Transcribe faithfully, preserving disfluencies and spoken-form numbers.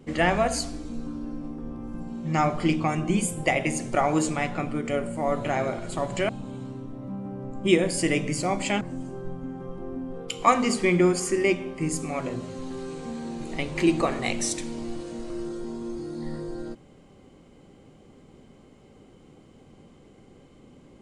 drivers. Now click on this, that is browse my computer for driver software. Here select this option. On this window select this model and click on next.